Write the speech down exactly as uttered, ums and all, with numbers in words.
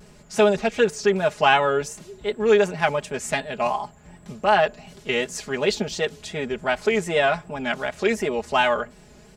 So in the Tetrastigma flowers, it really doesn't have much of a scent at all. But its relationship to the Rafflesia, when that Rafflesia will flower,